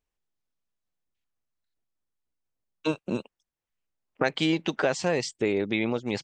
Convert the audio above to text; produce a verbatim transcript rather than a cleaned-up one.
Mm, mm, Aquí tu casa, este, vivimos mi esposa